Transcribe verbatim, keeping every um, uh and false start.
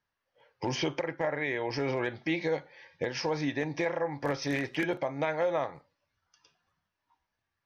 Pour se préparer aux Jeux olympiques, elle choisit d'interrompre ses études pendant un an.